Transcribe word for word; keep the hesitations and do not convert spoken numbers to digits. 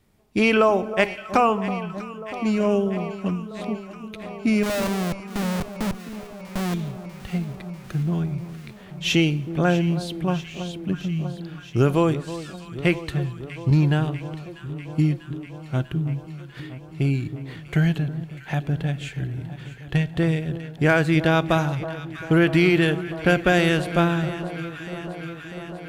Ilo ekam nio hansuk io tank kanoi she plans splash splitters the voice take ten mean out it adu he dreaded haberdashery dead dead yazidaba redided the bayers by